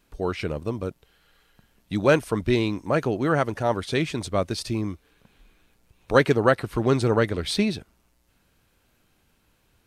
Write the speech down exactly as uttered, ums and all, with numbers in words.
portion of them, but you went from being, Michael, we were having conversations about this team breaking the record for wins in a regular season.